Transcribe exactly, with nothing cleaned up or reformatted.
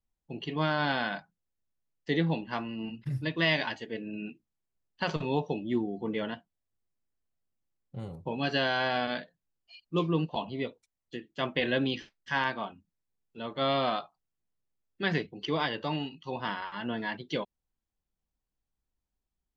ผมคิดว่าสิ่งที่ผมทำแรกๆอาจจะเป็นถ้าสมมติว่าผมอยู่คนเดียวนะอืมผมอาจจะรวบรวมของที่แบบจะจำเป็นแล้วมีค่าก่อนแล้วก็ไม่สิผมคิดว่าอาจจะต้องโทรหาหน่วยงานที่เกี่ยว